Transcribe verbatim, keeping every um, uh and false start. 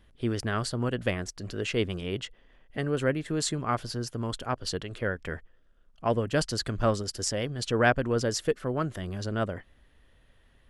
He was now somewhat advanced into the shaving age, and was ready to assume offices the most opposite in character, although justice compels us to say Mister Rapid was as fit for one thing as another.